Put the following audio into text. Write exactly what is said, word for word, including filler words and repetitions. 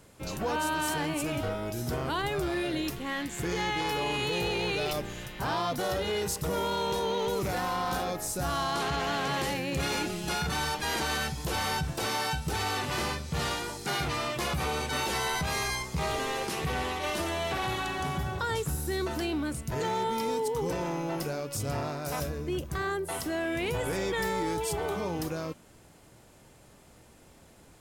Now what's the sense in hurting my I pride? really can't stay. Baby, don't hold out. Ah, but it's cold outside. I simply must go. Baby, it's cold outside. The answer is Baby, no. Baby, it's cold outside.